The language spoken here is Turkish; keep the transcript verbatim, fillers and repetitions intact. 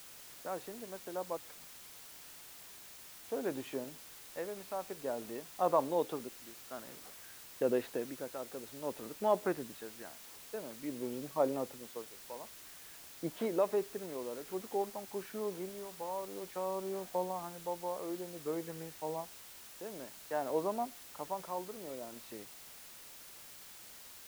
Ya şimdi mesela bak, şöyle düşün. Eve misafir geldi. Adamla oturduk biz. Hani ya da işte birkaç arkadaşımla oturduk. Muhabbet edeceğiz yani. Değil mi? Birbirimizin halini hatırını soracağız falan. İki laf ettirmiyorlar. Ya. Çocuk oradan koşuyor, geliyor, bağırıyor, çağırıyor falan. Hani baba öyle mi, böyle mi falan. Değil mi? Yani o zaman kafan kaldırmıyor yani şeyi.